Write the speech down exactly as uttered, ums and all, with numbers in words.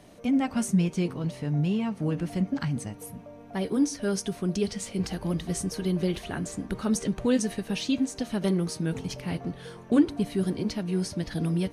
in der Kosmetik und für mehr Wohlbefinden einsetzen. Bei uns hörst du fundiertes Hintergrundwissen zu den Wildpflanzen, bekommst Impulse für verschiedenste Verwendungsmöglichkeiten und wir führen Interviews mit renommierten